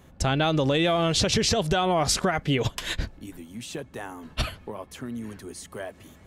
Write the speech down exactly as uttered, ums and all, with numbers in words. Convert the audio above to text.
Time down to lay down, shut yourself down, or I'll scrap you. Either you shut down, or I'll turn you into a scrap heap.